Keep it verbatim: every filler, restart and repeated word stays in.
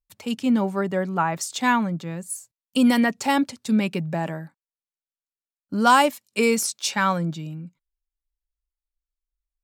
taking over their life's challenges in an attempt to make it better. Life is challenging.